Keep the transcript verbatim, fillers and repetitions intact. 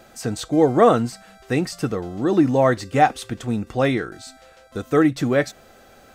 since score runs thanks to the really large gaps between players. The thirty-two X